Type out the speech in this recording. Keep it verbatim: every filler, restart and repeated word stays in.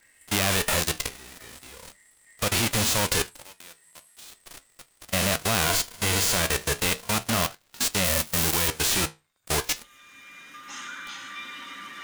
The abbot hesitated a good deal, but he consulted all the other monks, and at last they decided that they ought not stand in the way of the suit of fortune.